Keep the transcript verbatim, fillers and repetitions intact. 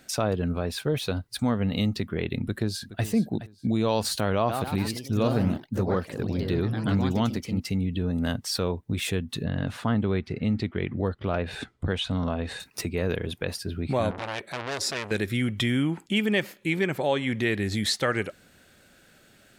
side and vice versa. It's more of an integrating, because I think we all start off at least loving the work that we do, and we want to continue doing that. So we should uh, find a way to integrate work life, personal life together as best as we can. Well, but I, I will say that if you do, even if even if all you did is you started